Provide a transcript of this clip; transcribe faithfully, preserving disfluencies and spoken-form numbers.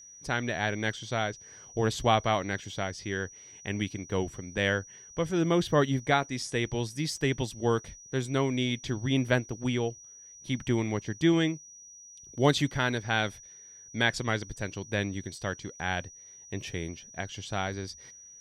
time to add an exercise or to swap out an exercise here, and we can go from there. But for the most part, you've got these staples. These staples work. There's no need to reinvent the wheel. Keep doing what you're doing. Once you kind of have maximized the potential, then you can start to add and change exercises.